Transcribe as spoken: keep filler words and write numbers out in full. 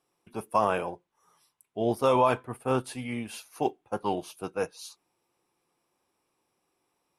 the file, although I prefer to use foot pedals for this.